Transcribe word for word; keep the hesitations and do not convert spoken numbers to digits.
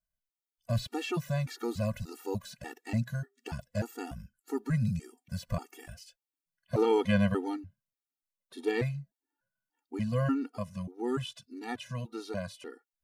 A special thanks goes out to the folks at Anchor dot f m for bringing you this podcast. Hello again, everyone. Today, we learn of the worst natural disaster